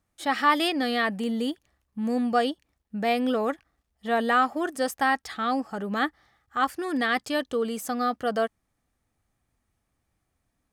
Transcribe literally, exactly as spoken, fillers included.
शाहले नयाँ दिल्ली, मुम्बई, बेङ्गलोर र लाहोर जस्ता ठाउँहरूमा आफ्नो नाट्य टोलीसँग प्रदर्शन